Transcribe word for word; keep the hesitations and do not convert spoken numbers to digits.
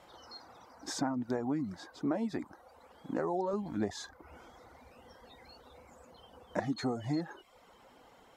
the sound of their wings. It's amazing. And they're all over this hedgerow here.